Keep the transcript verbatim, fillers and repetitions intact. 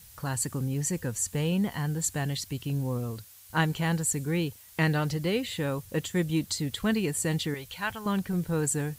classical music of Spain and the Spanish-speaking world. I'm Candice Agree, and on today's show, a tribute to twentieth century Catalan composer